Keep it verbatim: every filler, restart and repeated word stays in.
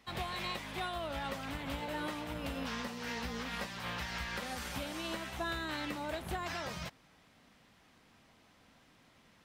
Boy next door, I wanna head on wheels. Just give me a fine motorcycle.